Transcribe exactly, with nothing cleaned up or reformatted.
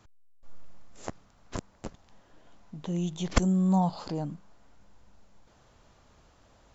да иди ты нахрен